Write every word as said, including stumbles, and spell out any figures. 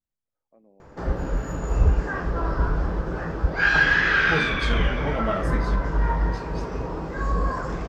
あの当時の中国の方がまだ先進国でした。